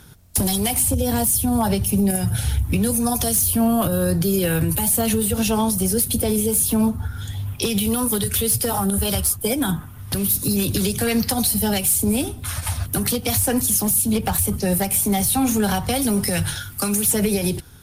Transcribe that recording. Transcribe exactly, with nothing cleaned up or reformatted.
On a une accélération avec une, une augmentation euh, des euh, passages aux urgences, des hospitalisations et du nombre de clusters en Nouvelle-Aquitaine. Donc il, il est quand même temps de se faire vacciner. Donc les personnes qui sont ciblées par cette vaccination, je vous le rappelle, donc euh, comme vous le savez, il y a les